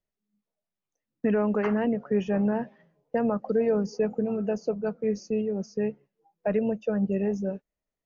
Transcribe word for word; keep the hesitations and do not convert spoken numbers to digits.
mirongo inani ku ijana yamakuru yose kuri mudasobwa kwisi yose ari mucyongereza